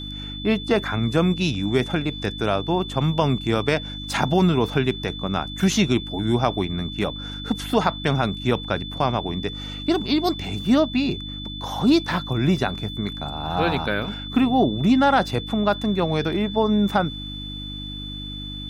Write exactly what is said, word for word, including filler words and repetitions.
일제강점기 이후에 설립됐더라도 전범 기업의 자본으로 설립됐거나 주식을 보유하고 있는 기업, 흡수합병한 기업까지 포함하고 있는데 이런 일본 대기업이 거의 다 걸리지 않겠습니까? 그러니까요. 그리고 우리나라 제품 같은 경우에도 일본산